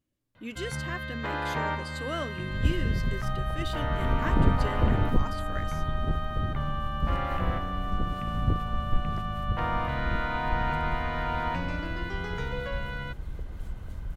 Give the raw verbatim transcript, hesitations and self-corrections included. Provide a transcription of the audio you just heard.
You just have to make sure the soil you use is deficient in nitrogen and phosphorus.